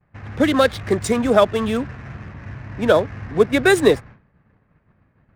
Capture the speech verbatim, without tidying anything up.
pretty much continue helping you, you know, with your business.